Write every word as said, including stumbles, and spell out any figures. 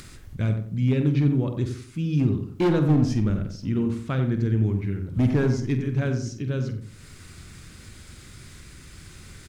that the energy and what they feel in a Vincy Mass, you don't find it anymore during that. Because it, it has it has